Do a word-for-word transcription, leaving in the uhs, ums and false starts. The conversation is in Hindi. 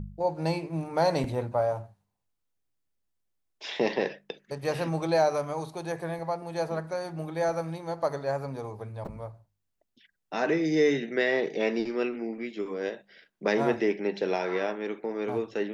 वो नहीं, मैं नहीं झेल पाया। जैसे मुगले आजम है, उसको देखने के बाद मुझे ऐसा लगता है मुगले आजम नहीं, मैं पगले आजम जरूर बन जाऊंगा। अरे ये मैं एनिमल मूवी जो है भाई मैं हाँ देखने चला गया, मेरे को मेरे को हाँ। सही